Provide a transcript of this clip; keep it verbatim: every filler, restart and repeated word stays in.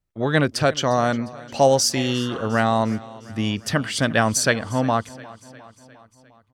We're going to touch on policy around the ten percent down second home occupancy.